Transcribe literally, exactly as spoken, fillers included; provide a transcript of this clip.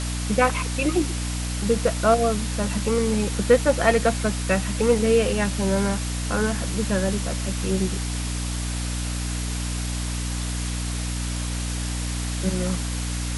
انت هتحكي بت... اه بس هتحكيمي ان هي كنت لسه اسألك اصلا كنت هتحكيمي اللي هي ايه عشان انا انا حد شغالك هتحكيمي دي. مم.